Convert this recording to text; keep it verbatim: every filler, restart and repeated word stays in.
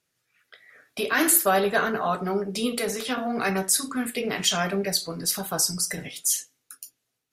Die einstweilige Anordnung dient der Sicherung einer zukünftigen Entscheidung des Bundesverfassungsgerichts.